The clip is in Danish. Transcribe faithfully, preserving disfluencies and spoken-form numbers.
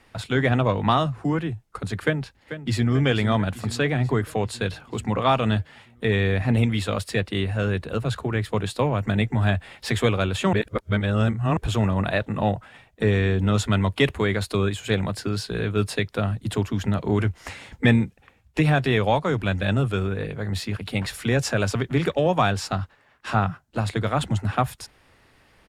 Lars Løkke, han var jo meget hurtig, konsekvent i sin udmelding om, at Fonseca, han kunne ikke fortsætte hos Moderaterne. Øh, han henviser også til, at de havde et adfærdskodex, hvor det står, at man ikke må have seksuel relation med, med personer under atten år. Øh, noget, som man må gætte på ikke har stået i Socialdemokratiets øh, vedtægter i to tusind og otte. Men det her, det rokker jo blandt andet ved, øh, hvad kan man sige, regeringsflertal. Altså, hvilke overvejelser har Lars Løkke Rasmussen haft,